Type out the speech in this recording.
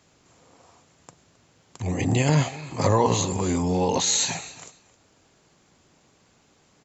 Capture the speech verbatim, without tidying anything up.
у меня розовые волосы